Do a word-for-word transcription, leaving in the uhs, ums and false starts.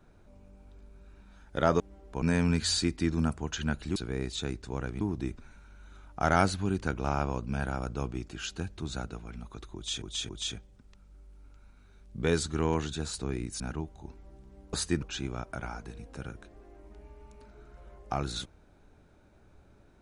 Rado ponevnih siti idu na počinak ljudi, cveća i tvorevi ljudi, a razborita glava odmerava dobiti štetu zadovoljno kod kuće. kuće. Bez grožđa stoji na ruku, ostidčiva radeni trg. Al